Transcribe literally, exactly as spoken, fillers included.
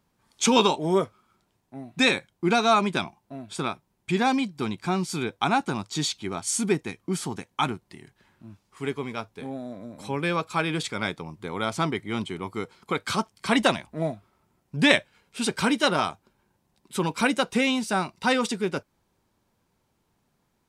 ちょうど、うん、で裏側見たの、うん、そしたらピラミッドに関するあなたの知識は全て嘘であるっていう触れ込みがあって、うん、これは借りるしかないと思って俺はさんびゃくよんじゅうろくこれか借りたのよ、うん、でそして借りたらその借りた店員さん対応してくれた